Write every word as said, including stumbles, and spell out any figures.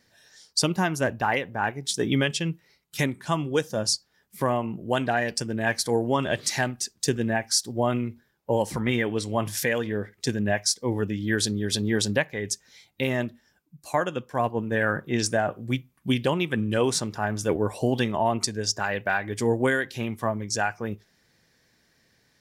Sometimes that diet baggage that you mentioned can come with us from one diet to the next, or one attempt to the next, one, well, for me, it was one failure to the next over the years and years and years and decades. And part of the problem there is that we we don't even know sometimes that we're holding on to this diet baggage or where it came from exactly.